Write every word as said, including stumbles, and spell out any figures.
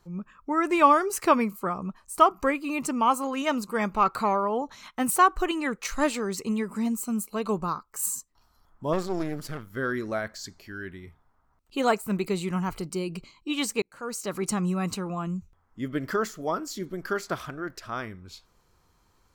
Where are the arms coming from? Stop breaking into mausoleums, Grandpa Carl, and stop putting your treasures in your grandson's Lego box. Mausoleums have very lax security. He likes them because you don't have to dig. You just get cursed every time you enter one. You've been cursed once? You've been cursed a hundred times.